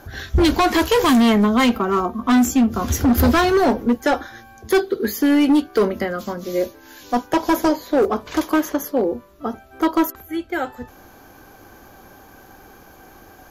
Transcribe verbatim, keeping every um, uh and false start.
ね、この丈がね、長いから安心感。しかも素材もめっちゃ、ちょっと薄いニットみたいな感じで、あったかさそう、あったかさそう、あったかさ。続いてはこっち。